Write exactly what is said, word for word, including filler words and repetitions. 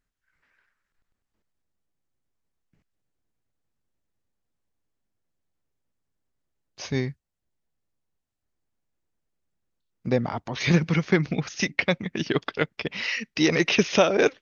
Sí. De más, porque era profe de música, yo creo que tiene que saber.